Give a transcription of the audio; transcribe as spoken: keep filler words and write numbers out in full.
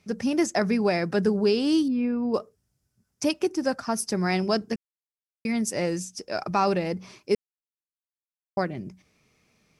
the paint is everywhere, but the way you take it to the customer and what the experience is about it is important.